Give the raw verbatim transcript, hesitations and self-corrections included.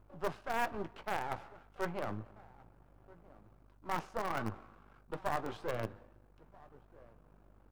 the fattened calf for him. My son, the father said,